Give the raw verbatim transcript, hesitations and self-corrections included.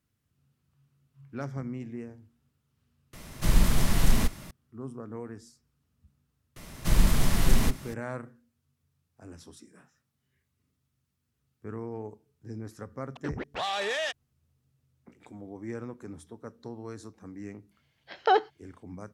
la familia, los valores, recuperar a la sociedad. Pero de nuestra parte, como gobierno, que nos toca todo eso también, el combate